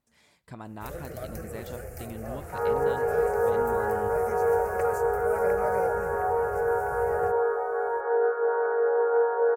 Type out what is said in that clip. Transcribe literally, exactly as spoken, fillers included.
Kann man nachhaltig in der Gesellschaft Dinge nur verändern, wenn man...